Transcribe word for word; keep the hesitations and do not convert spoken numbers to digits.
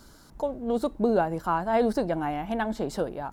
ก็รู้สึกเบื่อสิคะจะให้รู้สึกยังไงให้นั่งเฉยๆอะ